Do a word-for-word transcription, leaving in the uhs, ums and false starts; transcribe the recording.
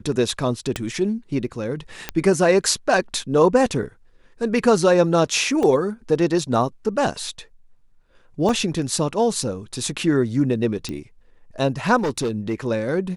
to this Constitution," he declared, "because I expect no better, and because I am not sure that it is not the best." Washington sought also to secure unanimity, and Hamilton declared,